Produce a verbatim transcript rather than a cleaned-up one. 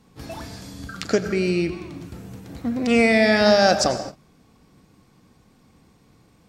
Could be... Yeah, that's something.